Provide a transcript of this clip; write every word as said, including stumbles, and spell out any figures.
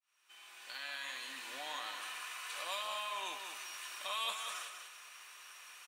Dang, you won. Oh! Oh!